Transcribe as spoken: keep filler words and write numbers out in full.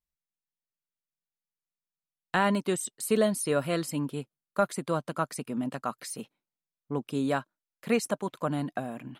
Äänitys Silensio Helsinki kaksituhattakaksikymmentäkaksi. Lukija Krista Putkonen Örn.